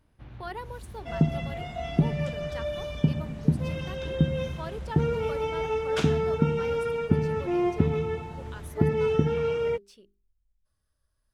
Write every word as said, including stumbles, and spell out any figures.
ପରାମର୍ଶ ମାଧ୍ୟମରେ ମୁଁ ମୋର ଚାପ ଏବଂ ଦୁଶ୍ଚିନ୍ତାକୁ ପରିଚାଳନା କରିବାର ଫଳପ୍ରଦ ଉପାୟ ଶିଖୁଛି ବୋଲି ଜାଣି ମୁଁ ଆଶ୍ୱସ୍ତ ଅନୁଭବ କରୁଛି।